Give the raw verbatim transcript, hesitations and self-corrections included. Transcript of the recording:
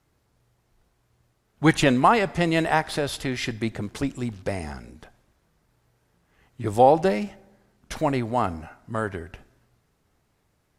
which in my opinion, access to should be completely banned. Uvalde, twenty-one murdered.